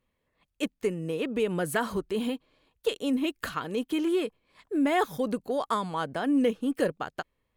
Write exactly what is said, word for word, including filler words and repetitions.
اتنے بے مزہ ہوتے ہیں کہ انہیں کھانے کے لیے میں خود کو آمادہ نہیں کر پاتا۔